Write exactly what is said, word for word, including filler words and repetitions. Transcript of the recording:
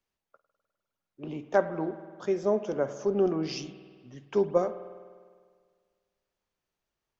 Les tableaux présentent la phonologie du toba.